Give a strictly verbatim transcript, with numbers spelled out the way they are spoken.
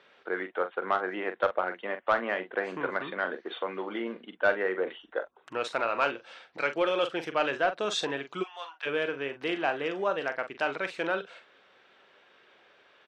previsto hacer más de diez etapas aquí en España y tres internacionales, uh-huh. que son Dublín, Italia y Bélgica. No está nada mal. Recuerdo los principales datos en el Club Monteverde de La Legua, de la capital regional.